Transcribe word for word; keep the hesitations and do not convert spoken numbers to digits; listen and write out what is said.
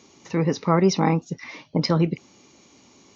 through his party's ranks until he became